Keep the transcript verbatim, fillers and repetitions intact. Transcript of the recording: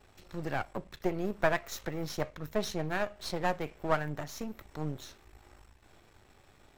podrà obtenir per experiència professional serà de quaranta-cinc punts.